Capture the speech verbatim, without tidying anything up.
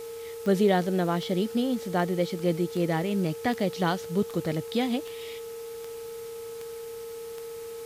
वज़ीर आज़म नवाज शरीफ ने इंसदादी दहशतगर्दी के इदारे नेक्टा का इजलास बुध को तलब किया है।